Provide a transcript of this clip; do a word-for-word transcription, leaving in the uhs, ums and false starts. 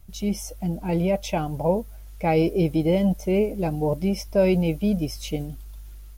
ŝanĝiĝis en alia ĉambro, kaj evidente la murdistoj ne vidis ŝin.